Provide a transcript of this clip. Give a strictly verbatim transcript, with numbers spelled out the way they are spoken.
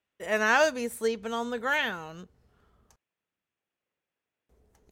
And I would be sleeping on the ground.